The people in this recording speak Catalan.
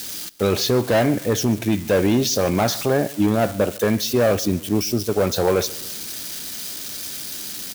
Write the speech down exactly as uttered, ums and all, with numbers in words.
El seu cant és un crit d'avís al mascle i una advertència als intrusos de qualsevol espècie.